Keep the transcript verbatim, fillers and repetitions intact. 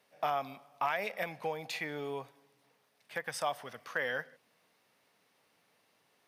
Um, I am going to kick us off with a prayer.